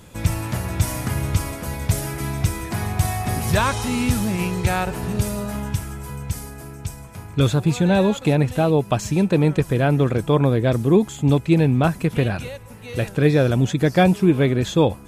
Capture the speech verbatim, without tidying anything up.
Los aficionados que han estado pacientemente esperando el retorno de Garth Brooks no tienen más que esperar. La estrella de la música country regresó